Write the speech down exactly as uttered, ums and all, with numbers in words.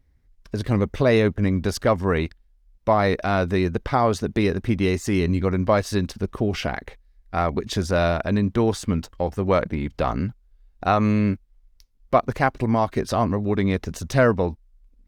as a kind of a play-opening discovery by uh, the the powers that be at the P D A C, and you got invited into the Korshak, uh, which is a, an endorsement of the work that you've done. Um, but the capital markets aren't rewarding it. It's a terrible